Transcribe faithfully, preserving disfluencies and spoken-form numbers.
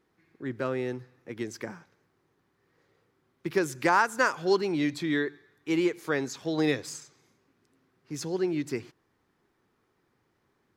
rebellion against God. Because God's not holding you to your idiot friend's holiness. He's holding you to